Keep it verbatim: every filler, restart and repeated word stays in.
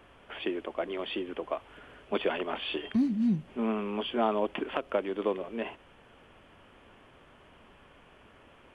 シールとか日本シールとかもちろんありますし、うんうんうん、もちろんあのサッカーでいうとどんどんね